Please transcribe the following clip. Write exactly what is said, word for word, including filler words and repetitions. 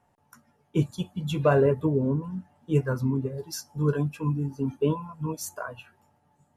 Equipe de balé do homem e das mulheres durante um desempenho no estágio.